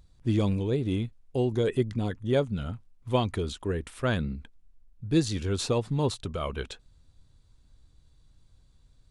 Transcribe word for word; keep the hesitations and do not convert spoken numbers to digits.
The young lady, Olga Ignatyevna, Vanka's great friend, busied herself most about it.